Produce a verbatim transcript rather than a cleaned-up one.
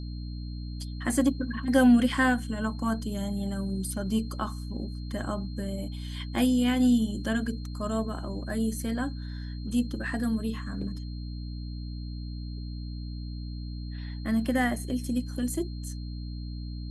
حاسة دي بتبقى حاجة مريحة في العلاقات، يعني لو صديق، أخ، أخت، أب، أي يعني درجة قرابة أو أي صلة، دي بتبقى حاجة مريحة عامة. أنا كده أسئلتي ليك خلصت.